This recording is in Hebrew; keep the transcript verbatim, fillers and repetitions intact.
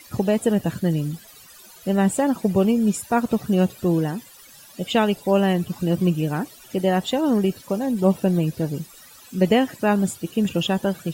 אנחנו בעצם מתכננים. למעשה אנחנו בונים מספר תוכניות פעולה, אפשר לקרוא להן תוכניות מגירה, כדי לאפשר לנו להתכונן באופן מיטבי. בדרך כלל מספיקים שלושה תרחישים